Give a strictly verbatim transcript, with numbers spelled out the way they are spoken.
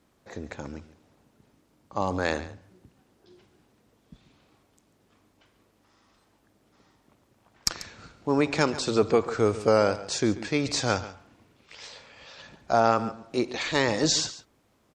second coming. Amen. When we come to the book of uh, Second Peter, um, it has